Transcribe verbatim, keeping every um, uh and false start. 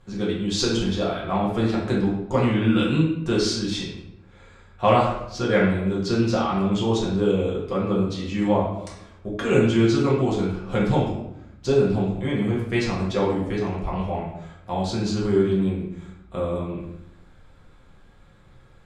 这个领域生存下来，然后分享更多关于人的事情。好了，这两年的挣扎浓缩成这短短的几句话，我个人觉得这段过程很痛苦，真的很痛苦，因为你会非常的焦虑，非常的彷徨，然后甚至会有一点点呃。